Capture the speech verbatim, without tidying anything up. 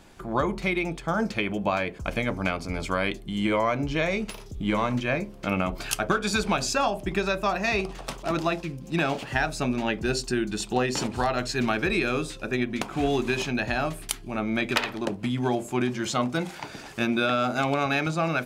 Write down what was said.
rotating turntable by, I think I'm pronouncing this right, Yonjay? Yonjay? I don't know. I purchased this myself because I thought, hey, I would like to, you know, have something like this to display some products in my videos. I think it'd be a cool addition to have when I'm making like a little B-roll footage or something. And uh, I went on Amazon and I